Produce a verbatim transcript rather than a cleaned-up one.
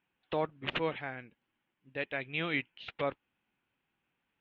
Thought beforehand that I knew its purpose.